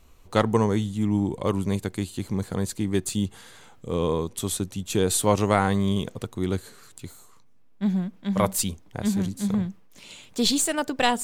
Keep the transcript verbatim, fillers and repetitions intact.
karbonových dílů a různých takových těch mechanických věcí, co se týče svařování a takových těch mm-hmm, prací, dá se mm-hmm, říct. Mm-hmm. Těšíš se na tu práci?